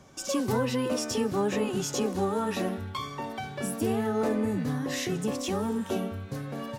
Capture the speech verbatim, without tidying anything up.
Из чего же, из чего же, из чего же сделаны наши девчонки?